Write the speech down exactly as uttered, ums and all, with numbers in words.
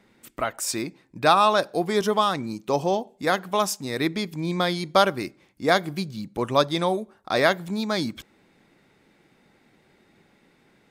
V praxi dále ověřování toho, jak vlastně ryby vnímají barvy, jak vidí pod hladinou a jak vnímají